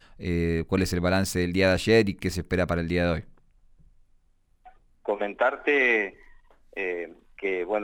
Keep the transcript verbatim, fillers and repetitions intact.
eh, cuál es el balance del día de ayer y qué se espera para el día de hoy. Comentarte eh, que, bueno,